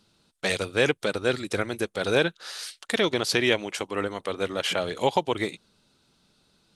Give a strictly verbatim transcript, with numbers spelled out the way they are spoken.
Perder, perder, literalmente perder. Creo que no sería mucho problema perder la llave. Ojo porque